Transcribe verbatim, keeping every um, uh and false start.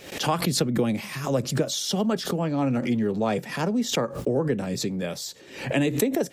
talking to somebody going, how, like, you've got so much going on in, our, in your life. How do we start organizing this? And I think that's,